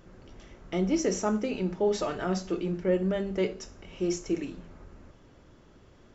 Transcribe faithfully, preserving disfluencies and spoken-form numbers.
and this is something imposed on us to implement it hastily